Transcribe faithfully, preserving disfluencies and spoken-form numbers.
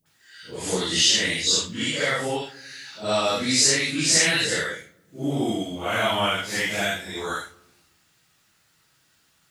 Avoid the shame. So be careful. Uh, be safe. Be sanitary. Ooh, I don't want to take that anywhere.